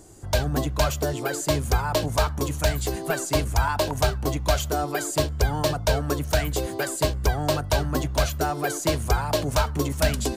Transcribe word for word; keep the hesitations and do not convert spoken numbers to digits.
Toma de costas, vai ser vapo, vapo de frente. Vai ser vapo, vapo de costa. Vai ser toma, toma de frente. Vai ser toma, toma de costa. Vai ser vapo, vapo de frente.